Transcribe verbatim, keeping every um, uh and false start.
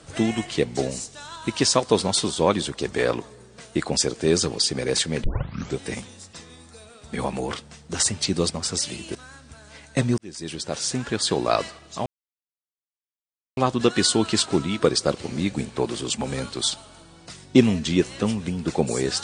tudo que é bom e que salta aos nossos olhos o que é belo. E com certeza você merece o melhor que eu tenho. Meu amor, dá sentido às nossas vidas. É meu desejo estar sempre ao seu lado, ao lado da pessoa que escolhi para estar comigo em todos os momentos. E num dia tão lindo como este,